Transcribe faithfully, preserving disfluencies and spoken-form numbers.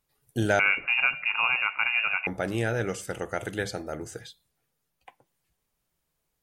La Compañía de los Ferrocarriles Andaluces.